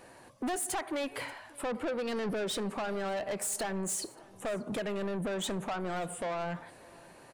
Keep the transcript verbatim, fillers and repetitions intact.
This technique for proving an inversion formula extends for getting an inversion formula for